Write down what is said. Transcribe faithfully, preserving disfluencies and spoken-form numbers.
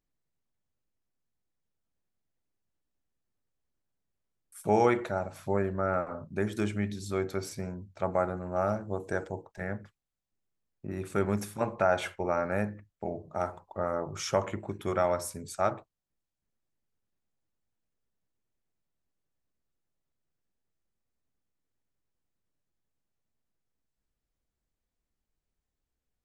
Foi, cara, foi uma, desde dois mil e dezoito, assim, trabalhando lá, voltei há pouco tempo, e foi muito fantástico lá, né? Pô, a- a- o choque cultural, assim, sabe?